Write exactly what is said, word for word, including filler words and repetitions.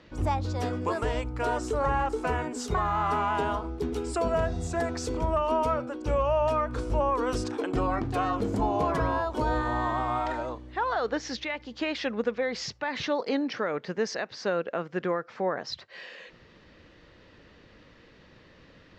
session will make us laugh and smile. So let's explore the Dork Forest and dork out for a while. Hello, this is Jackie Kashian with a very special intro to this episode of The Dork Forest.